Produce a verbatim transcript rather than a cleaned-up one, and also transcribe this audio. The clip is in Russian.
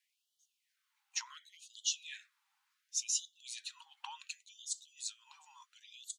Чумаков начинал. Сосед мой затянул тонким голоском заунывную берлинскую